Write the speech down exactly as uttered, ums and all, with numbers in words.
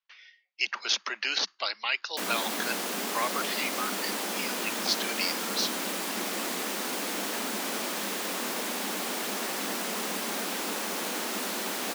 It was produced by Michael Balcon, Robert Hamer, and Ealing Studios.